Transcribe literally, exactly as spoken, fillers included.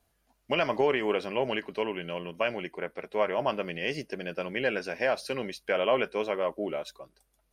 Mõlema koori juures on loomulikult oluline olnud vaimuliku repertuaari omandamine ja esitamine, tänu millele sai heast sõnumist peale lauljate osa ka kuulajaskond.